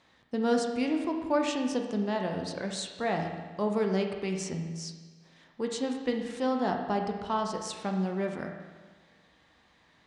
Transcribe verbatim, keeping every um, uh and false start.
The most beautiful portions of the meadows are spread over lake basins, which have been filled up by deposits from the river.